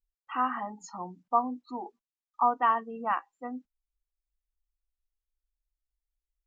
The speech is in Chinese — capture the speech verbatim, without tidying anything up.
他还曾帮助澳大利亚三